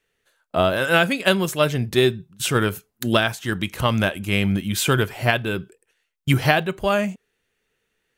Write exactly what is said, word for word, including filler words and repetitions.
Uh, and, and I think Endless Legend did sort of last year become that game that you sort of had to, you had to play.